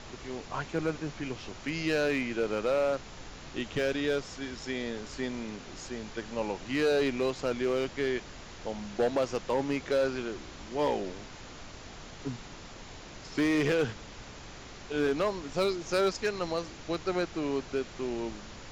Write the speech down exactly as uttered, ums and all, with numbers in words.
Porque hay que hablar de filosofía y rarara. ¿Y qué harías sin, sin, sin tecnología? Y luego salió el que con bombas atómicas. Y, wow. Sí. Eh, no, ¿sabes, ¿sabes qué? Nomás cuéntame tu, de tu